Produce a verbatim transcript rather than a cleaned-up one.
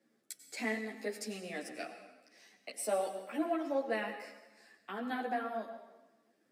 ten, fifteen years ago. So I don't want to hold back. I'm not about